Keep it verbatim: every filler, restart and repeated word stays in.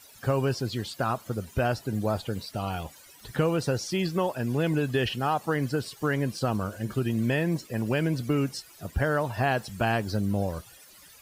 Tecovas is your stop for the best in Western style. Tecovas has seasonal and limited edition offerings this spring and summer, including men's and women's boots, apparel, hats, bags, and more.